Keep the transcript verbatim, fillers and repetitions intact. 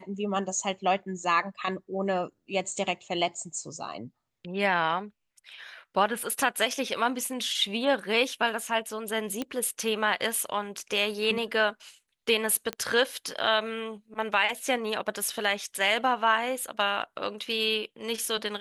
wie man das halt Leuten sagen kann, ohne jetzt direkt verletzend zu sein. Ja. Boah, das ist tatsächlich immer ein bisschen schwierig, weil das halt so ein sensibles Thema ist und derjenige, den es betrifft, ähm, man weiß ja nie, ob er das vielleicht selber weiß, aber irgendwie nicht so den